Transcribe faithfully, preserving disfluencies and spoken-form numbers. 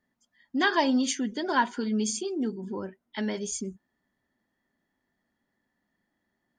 neɣ ayen icudden ɣer tulmisin n ugbur ama d isem